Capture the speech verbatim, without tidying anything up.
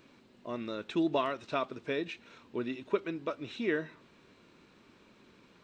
on the toolbar at the top of the page, or the equipment button here